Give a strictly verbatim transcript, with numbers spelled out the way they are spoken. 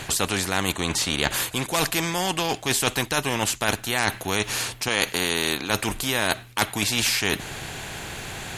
Stato islamico in Siria. In qualche modo questo attentato è uno spartiacque, cioè eh, la Turchia acquisisce